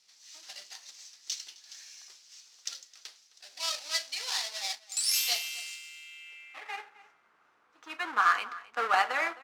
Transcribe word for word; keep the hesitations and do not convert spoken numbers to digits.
What is that? Well, what do I wear? This. Okay. Keep in mind, the weather